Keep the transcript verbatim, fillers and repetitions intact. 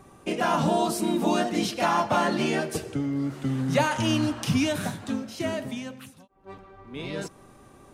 Der Hosen wurde ich gabaliert. Ja, in Kirche wird mir